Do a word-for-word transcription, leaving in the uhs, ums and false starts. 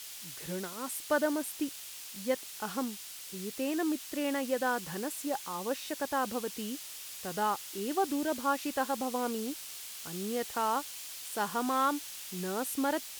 घृणास्पदम् अस्ति यत् अहम् एतेन मित्रेण यदा धनस्य आवश्यकता भवति तदा एव दूरभाषितः भवामि, अन्यथा सः मां न स्मरत्।